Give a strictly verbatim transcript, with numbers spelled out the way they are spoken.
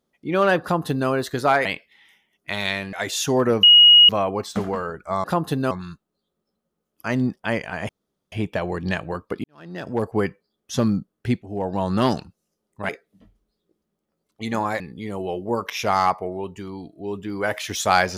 You know what I've come to notice? Because I, and I sort of, uh, what's the word? Uh, come to know, um, I, I, I hate that word network, but you know, I network with some people who are well known, right? You know, I, you know, we'll workshop or we'll do, we'll do exercises